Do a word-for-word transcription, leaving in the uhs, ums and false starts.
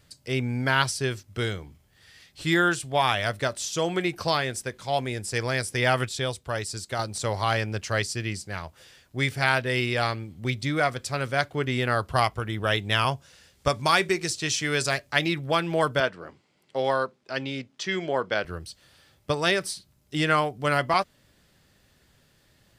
a massive boom. Here's why. I've got so many clients that call me and say, Lance, the average sales price has gotten so high in the Tri-Cities now. We've had a, um, we do have a ton of equity in our property right now, but my biggest issue is I, I need one more bedroom or I need two more bedrooms. But Lance, you know, when I bought